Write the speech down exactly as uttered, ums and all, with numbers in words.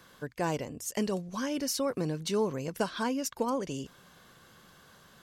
guidance, and a wide assortment of jewelry of the highest quality.